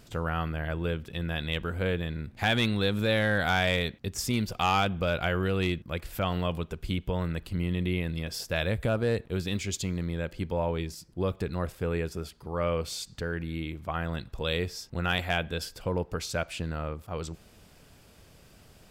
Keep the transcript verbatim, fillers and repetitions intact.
around there. I lived in that neighborhood, and having lived there, I it seems odd, but I really like fell in love with the people and the community and the aesthetic of it. It was interesting to me that people always looked at North Philly as this gross, dirty, violent place, when I had this total perception of I was